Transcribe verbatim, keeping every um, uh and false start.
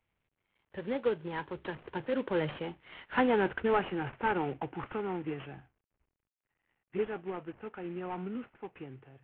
Pewnego dnia podczas spaceru po lesie Hania natknęła się na starą, opuszczoną wieżę. Wieża była wysoka i miała mnóstwo pięter.